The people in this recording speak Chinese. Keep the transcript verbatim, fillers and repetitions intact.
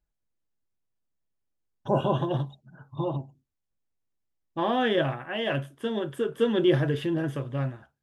哦，哎呀，哎呀，这么这这么厉害的宣传手段呢？